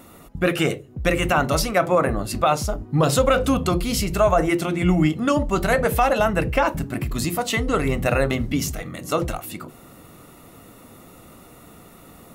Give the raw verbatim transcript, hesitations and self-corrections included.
Perché? Perché tanto a Singapore non si passa, ma soprattutto chi si trova dietro di lui non potrebbe fare l'undercut, perché così facendo rientrerebbe in pista in mezzo al traffico.